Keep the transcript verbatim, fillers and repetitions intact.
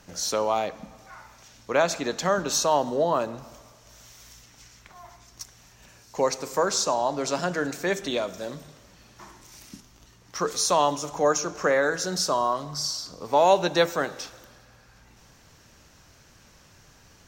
So I would ask you to turn to Psalm one. Of course, the first psalm, there's one hundred fifty of them. Psalms, of course, are prayers and songs of all the different